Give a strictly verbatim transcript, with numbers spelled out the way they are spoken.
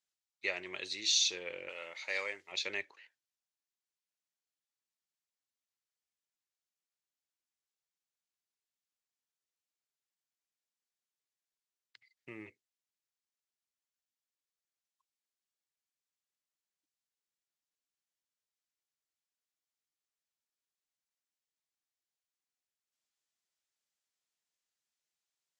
يعني ما أذيش حيوان عشان آكل. إمم.